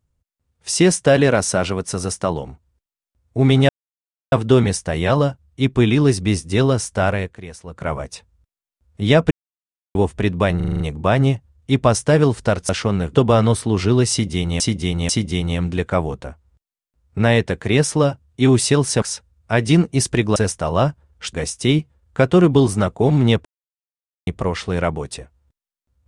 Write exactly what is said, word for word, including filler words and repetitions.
Все стали рассаживаться за столом. У меня в доме стояла и пылилась без дела старое кресло-кровать. Я принес его в предбанник бани и поставил в торцашенных, чтобы оно служило сиденьем, сиденьем, сиденьем для кого-то. На это кресло и уселся один из приглашенных стола гостей, который был знаком мне по прошлой работе.